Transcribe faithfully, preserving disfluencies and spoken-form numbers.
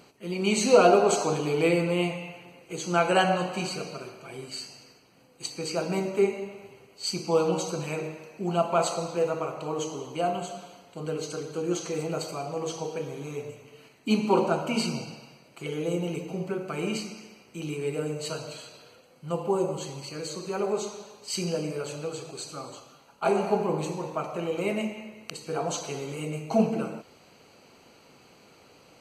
El inicio de diálogos con el E L N es una gran noticia para el país, especialmente si podemos tener una paz completa para todos los colombianos, donde los territorios que dejen las FARC no los copie el E L N. Importantísimo que el E L N le cumpla al país y libere a Dean Sánchez. No podemos iniciar estos diálogos sin la liberación de los secuestrados. Hay un compromiso por parte del E L N, esperamos que el E L N cumpla.